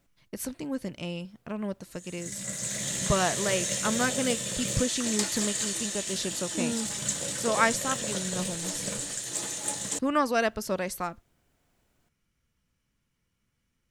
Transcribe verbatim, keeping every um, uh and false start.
It's something with an A. I don't know what the fuck it is. But, like, I'm not going to keep pushing you to make me think that this shit's okay. Mm. So I stopped giving the homeless. Who knows what episode I stopped.